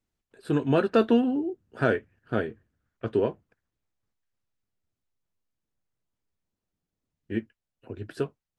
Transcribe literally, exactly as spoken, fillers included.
その丸太と、はい、はい。あとはえ、揚げピザ